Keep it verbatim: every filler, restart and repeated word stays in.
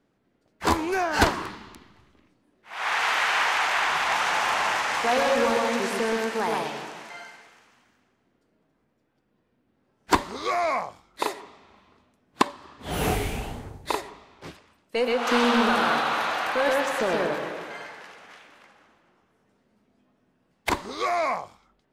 Player one to serve play. Fifteen nine. First serve.